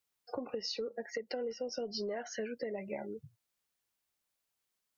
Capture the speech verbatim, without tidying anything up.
Compression acceptant l'essence ordinaire s'ajoute à la gamme.